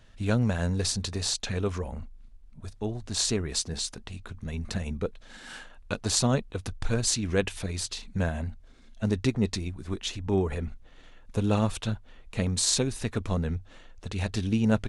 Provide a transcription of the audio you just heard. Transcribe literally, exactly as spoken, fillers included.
The young man listened to this tale of wrong with all the seriousness that he could maintain, but at the sight of the pursy, red-faced man and the dignity with which he bore him, the laughter came so thick upon him that he had to lean up